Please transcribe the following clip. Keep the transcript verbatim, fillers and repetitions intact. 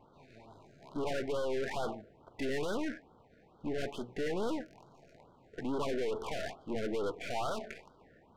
You want to go have dinner? You want to dinner? Or do you want to go to the park? You want to go to the park?